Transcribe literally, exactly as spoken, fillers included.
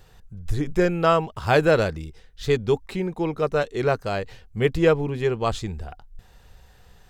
ধৃতের নাম হায়দার আলী। সে দক্ষিণ কলকাতা এলাকায় মেটিয়াবুরুজের বাসিন্দা